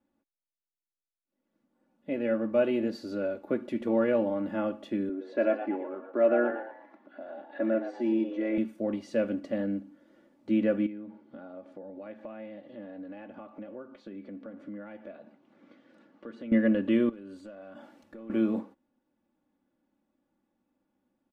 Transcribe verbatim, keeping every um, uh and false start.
Hey there everybody, this is a quick tutorial on how to set up your Brother uh, M F C J forty-seven ten D W uh, for Wi-Fi and an ad hoc network so you can print from your iPad. First thing you're going to do is uh, go to